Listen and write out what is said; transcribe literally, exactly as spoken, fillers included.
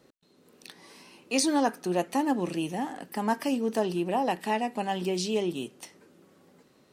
És una lectura tan avorrida que m'ha caigut el llibre a la cara quan el llegia al llit.